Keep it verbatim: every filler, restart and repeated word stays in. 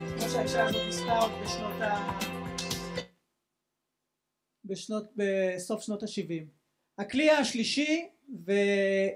כמו שהאישה הזאת נישאה עוד בשנות ה... בשנות... בסוף שנות ה-שבעים. הכלי השלישי ו...